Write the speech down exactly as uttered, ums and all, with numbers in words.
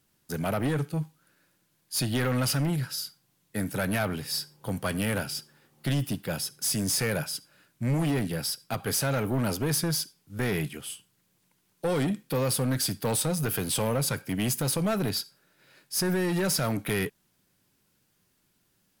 de mar abierto, siguieron las amigas, entrañables, compañeras, críticas, sinceras, muy ellas, a pesar algunas veces de ellos. Hoy todas son exitosas, defensoras, activistas o madres. Sé de ellas aunque